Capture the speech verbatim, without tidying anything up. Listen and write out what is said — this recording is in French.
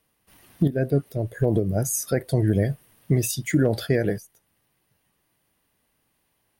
Il adopte un plan de masse rectangulaire mais situe l'entrée à l'est.